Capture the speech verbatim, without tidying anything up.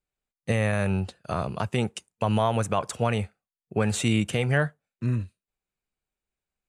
And um, I think my mom was about twenty when she came here. Mm.